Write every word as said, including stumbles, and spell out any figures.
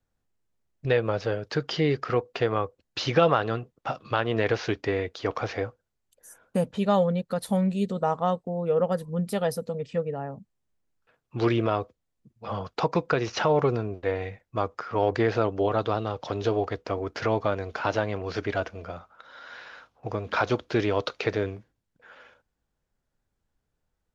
네, 맞아요. 특히 그렇게 막 비가 많이, 온- 바- 많이 내렸을 때 기억하세요? 네, 비가 오니까 전기도 나가고 여러 가지 문제가 있었던 게 기억이 나요. 물이 막 어, 턱끝까지 차오르는데 막 그 어귀에서 뭐라도 하나 건져보겠다고 들어가는 가장의 모습이라든가 혹은 가족들이 어떻게든